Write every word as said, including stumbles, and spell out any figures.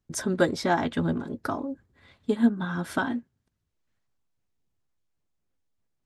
成本下来就会蛮高的，也很麻烦。